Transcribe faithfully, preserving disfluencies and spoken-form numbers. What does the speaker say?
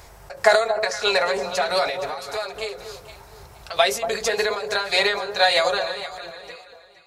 Corona టెస్టులు నిర్వహించారు అనేది. వాస్తవానికి వైసీపీకి చెందిన మంత్ర వేరే మంత్ర ఎవరైనా